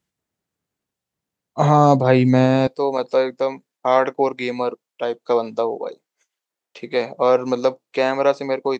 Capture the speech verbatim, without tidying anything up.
हाँ भाई, मैं तो मतलब एकदम हार्डकोर गेमर टाइप का बंदा हूँ भाई। ठीक है? और मतलब कैमरा से मेरे को